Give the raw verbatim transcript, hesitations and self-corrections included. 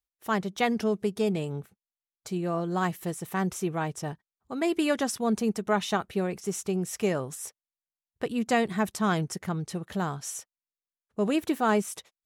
find a gentle beginning to your life as a fantasy writer, or maybe you're just wanting to brush up your existing skills, but you don't have time to come to a class. Well, we've devised